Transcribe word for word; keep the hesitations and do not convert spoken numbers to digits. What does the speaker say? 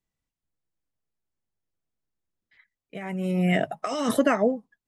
يعني اه هاخدها عوم.